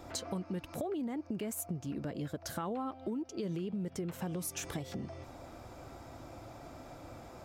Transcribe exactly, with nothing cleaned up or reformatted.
und mit prominenten Gästen, die über ihre Trauer und ihr Leben mit dem Verlust sprechen.